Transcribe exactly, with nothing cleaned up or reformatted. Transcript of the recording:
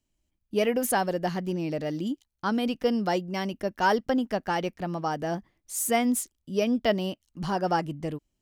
ಎರಡು ಸಾವಿರದ ಹದಿನೇಳರಲ್ಲಿ ಅಮೆರಿಕನ್ ವೈಜ್ಞಾನಿಕ ಕಾಲ್ಪನಿಕ ಕಾರ್ಯಕ್ರಮವಾದ ಸೆನ್ಸ್ ಎಂಟನೇ ಭಾಗವಾಗಿದ್ದರು.